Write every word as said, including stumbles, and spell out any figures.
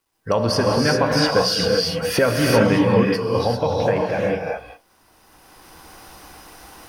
Lors de cette première participation, Ferdi van den Hout remporte la étape.